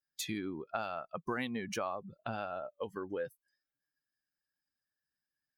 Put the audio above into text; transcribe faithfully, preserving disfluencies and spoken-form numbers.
to uh, a brand new job uh, over with